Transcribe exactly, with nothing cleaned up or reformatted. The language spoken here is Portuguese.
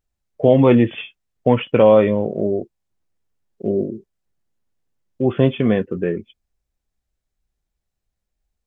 como eles constroem o, o, o sentimento deles.